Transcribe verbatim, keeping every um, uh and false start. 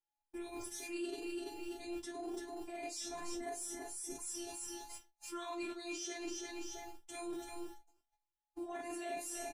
From your relationship to what is it?